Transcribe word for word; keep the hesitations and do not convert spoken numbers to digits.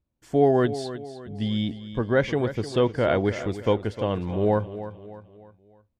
forwards, the progression with Ahsoka I wish was focused on more.